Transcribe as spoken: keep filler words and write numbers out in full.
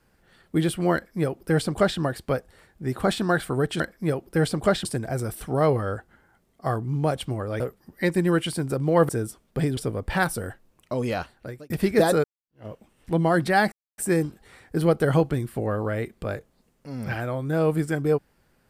We just weren't, you know, there are some question marks, but the question marks for Richardson, you know, there are some questions as a thrower are much more like Anthony Richardson's a more of his, but he's of a passer. Oh yeah. Like, like if he gets that, a you know, Lamar Jackson is what they're hoping for. Right. But mm. I don't know if he's going to be able